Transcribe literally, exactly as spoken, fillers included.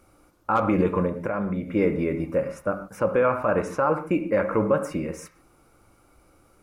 Abile con entrambi i piedi e di testa, sapeva fare salti e acrobazie.